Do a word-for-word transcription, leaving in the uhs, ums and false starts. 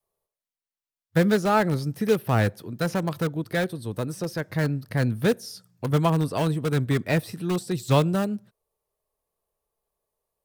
Wenn wir sagen, das ist 'n Titelfight und deshalb macht er gut Geld und so, dann ist das ja kein kein Witz und wir machen uns auch nicht über den B M F-Titel lustig, sondern